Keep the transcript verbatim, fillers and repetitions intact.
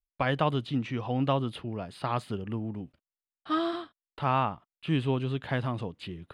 白刀子进去，红刀子出来，杀死了露露啊。他据说就是开膛手杰克。